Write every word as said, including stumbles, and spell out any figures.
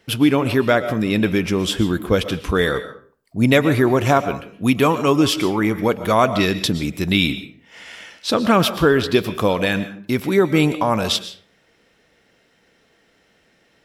We don't hear back from the individuals who requested prayer. We never hear what happened. We don't know the story of what God did to meet the need. Sometimes prayer is difficult, and if we are being honest,